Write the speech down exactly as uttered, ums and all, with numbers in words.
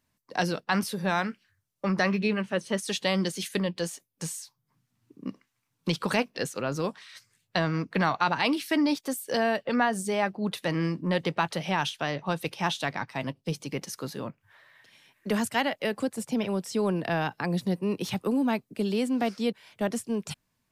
also anzuhören, um dann gegebenenfalls festzustellen, dass ich finde, dass das nicht korrekt ist oder so. Ähm, genau, aber eigentlich finde ich das äh, immer sehr gut, wenn eine Debatte herrscht, weil häufig herrscht da gar keine richtige Diskussion. Du hast gerade äh, kurz das Thema Emotionen äh, angeschnitten. Ich habe irgendwo mal gelesen bei dir, du hattest einen